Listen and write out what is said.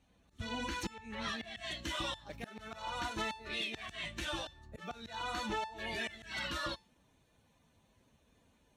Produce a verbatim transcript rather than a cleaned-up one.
tutti a carnevale e balliamo.